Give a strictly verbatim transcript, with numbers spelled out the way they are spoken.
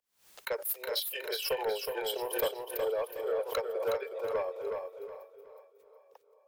Kazinski e sua moglie sono stati liberati dalla cattedrale di Bade.